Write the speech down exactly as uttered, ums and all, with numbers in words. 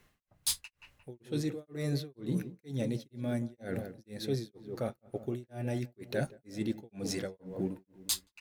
Olusozi lwa Lwenzori, Kenya ne Kilimanjaro z'ensozi zokka okuliraana Equator eziriko omuzira waggulu.